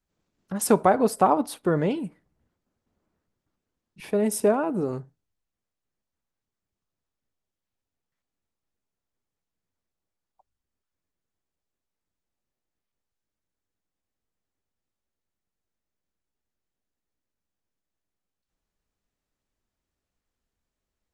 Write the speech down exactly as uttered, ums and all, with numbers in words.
Ah, seu pai gostava do Superman? Diferenciado.